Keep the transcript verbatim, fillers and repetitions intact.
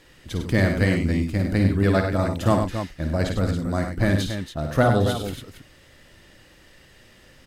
to campaign. The campaign to re-elect Donald Trump and Vice President Mike Pence uh, travels